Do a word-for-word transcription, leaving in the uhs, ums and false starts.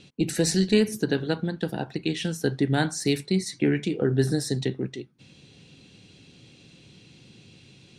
It facilitates the development of applications that demand safety, security, or business integrity.